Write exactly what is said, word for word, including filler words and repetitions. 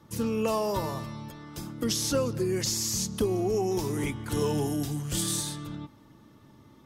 The law, or so their story goes.